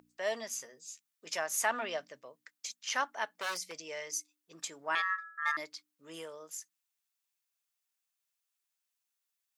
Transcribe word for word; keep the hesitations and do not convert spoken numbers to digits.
bonuses, which are a summary of the book, to chop up those videos into one-minute reels.